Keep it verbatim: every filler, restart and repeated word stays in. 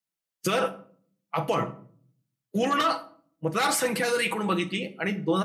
जर आपण पूर्ण मतदारसंख्या जर एकूण बघितली आणि दोन